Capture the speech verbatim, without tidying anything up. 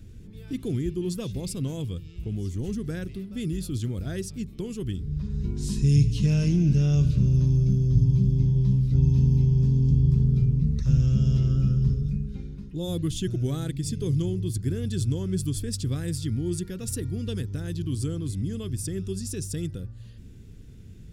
E com ídolos da bossa nova, como João Gilberto, Vinícius de Moraes e Tom Jobim. Sei que ainda vou voltar. Logo, Chico Buarque se tornou um dos grandes nomes dos festivais de música da segunda metade dos anos mil novecentos e sessenta,